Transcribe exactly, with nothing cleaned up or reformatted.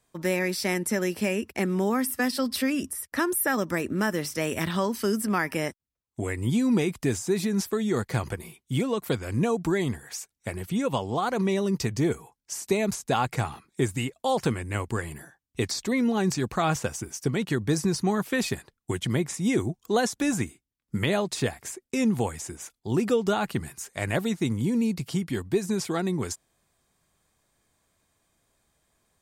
berry chantilly cake, and more special treats. Come celebrate Mother's Day at Whole Foods Market. When you make decisions for your company, you look for the no-brainers. And if you have a lot of mailing to do, Stamps dot com is the ultimate no-brainer. It streamlines your processes to make your business more efficient, which makes you less busy. Mail checks, invoices, legal documents, and everything you need to keep your business running with